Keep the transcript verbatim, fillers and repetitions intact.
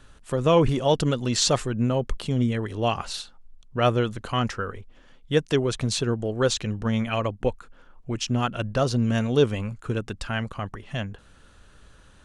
For though he ultimately suffered no pecuniary loss, rather the contrary, yet there was considerable risk in bringing out a book which not a dozen men living could at the time comprehend.